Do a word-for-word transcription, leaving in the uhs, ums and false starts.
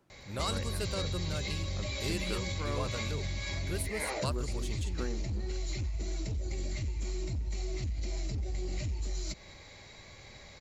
నాలుగో శతాబ్దం నాటి ఏరియన్ వివాదంలో క్రిస్మస్ పాత్ర పోషించింది.